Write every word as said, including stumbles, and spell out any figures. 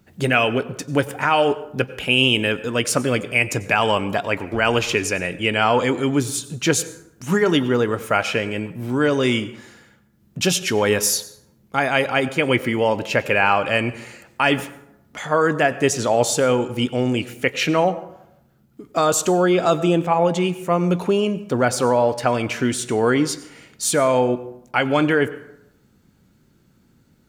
you know, w- without the pain of like something like Antebellum that like relishes in it, you know, it, it was just really, really refreshing and really just joyous. I, I, I can't wait for you all to check it out. And I've heard that this is also the only fictional uh, story of the anthology from McQueen. The rest are all telling true stories. So I wonder if